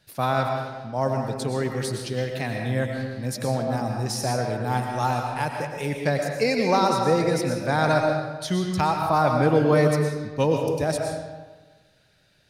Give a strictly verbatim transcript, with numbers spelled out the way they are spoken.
Five, Marvin Vettori versus Jared Cannonier, and it's going down this Saturday night live at the Apex in Las Vegas, Nevada. Two top five middleweights, both desperate.